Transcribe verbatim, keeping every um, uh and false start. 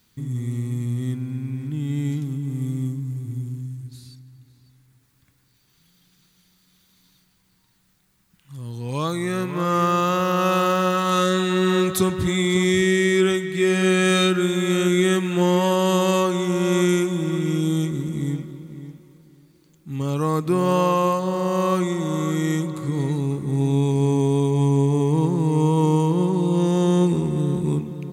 النيس آقای من تو پیر گریه مایی مرا دعایی کن